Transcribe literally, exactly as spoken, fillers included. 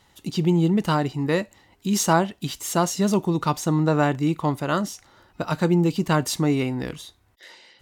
iki bin yirmi tarihinde İSAR İhtisas Yaz Okulu kapsamında verdiği konferans ve akabindeki tartışmayı yayınlıyoruz.